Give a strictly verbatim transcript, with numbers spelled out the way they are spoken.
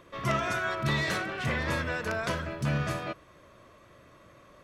Burned in Canada.